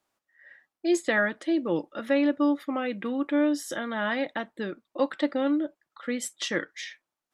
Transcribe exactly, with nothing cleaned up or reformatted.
Is there a table available for my daughters and I at the Octagon Christ Church?